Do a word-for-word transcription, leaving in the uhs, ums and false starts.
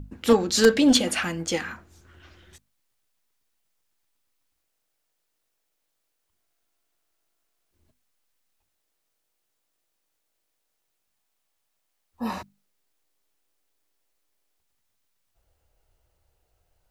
组织并且参加。哦